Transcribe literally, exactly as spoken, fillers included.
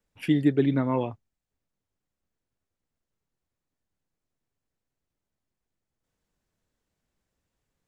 Fiel die Berliner Mauer.